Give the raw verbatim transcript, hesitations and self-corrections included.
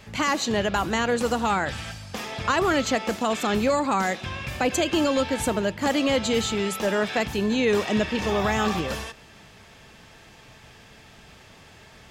passionate about matters of the heart. I want to check the pulse on your heart by taking a look at some of the cutting-edge issues that are affecting you and the people around you.